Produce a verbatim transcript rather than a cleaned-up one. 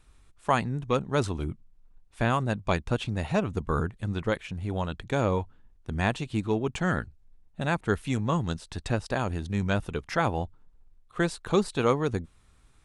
Frightened but resolute, found that by touching the head of the bird in the direction he wanted to go, the magic eagle would turn, and after a few moments to test out his new method of travel, Chris coasted over the